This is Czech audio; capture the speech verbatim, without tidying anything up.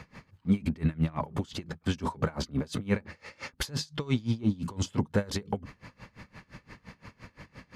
Nikdy neměla opustit vzduchoprázdný vesmír, přesto ji její konstruktéři ob...